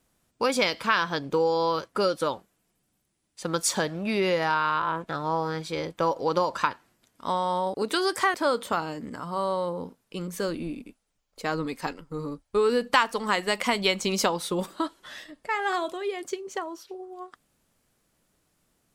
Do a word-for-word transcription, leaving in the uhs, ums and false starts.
我以前看很多各种什么陈月啊，然后那些都我都有看。哦，我就是看特传，然后银色玉，其他都没看了。呵呵，我是大中还是在看言情小说，看了好多言情小说啊。